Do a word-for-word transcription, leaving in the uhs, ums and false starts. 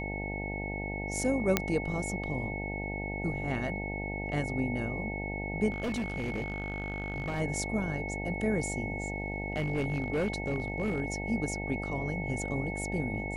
So wrote the Apostle Paul, who had, as we know, been educated by the scribes and Pharisees, and when he wrote those words, he was recalling his own experience.